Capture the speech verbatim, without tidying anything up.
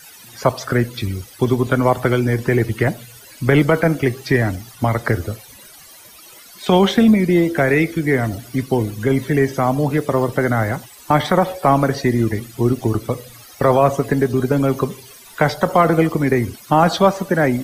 Subscribe ചെയ്യൂ. പുതുപുത്തൻ വാർത്തകൾ നേരത്തെ ലഭിക്കാൻ ബെൽ ബട്ടൺ ക്ലിക്ക് ചെയ്യാൻ മറക്കരുത്. സോഷ്യൽ മീഡിയയെ കരയിക്കുകയാണ് ഇപ്പോൾ ഗൾഫിലെ സാമൂഹ്യ പ്രവർത്തകനായ അഷറഫ് താമരശ്ശേരിയുടെ ഒരു കുറിപ്പ്. പ്രവാസത്തിന്റെ ദുരിതങ്ങൾക്കും കഷ്ടപ്പാടുകൾക്കുമിടയിൽ ആശ്വാസത്തിനായി